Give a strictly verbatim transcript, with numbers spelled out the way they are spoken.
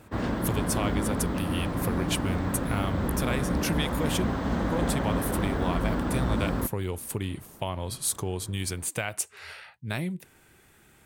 for the Tigers. That's a big in for Richmond. Um, today's trivia question brought to you by the Footy Live app. Download that for your footy finals, scores, news and stats. Name